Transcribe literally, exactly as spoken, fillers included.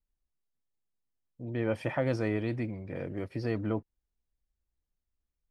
بيبقى في حاجة زي ريدنج، بيبقى في زي بلوك.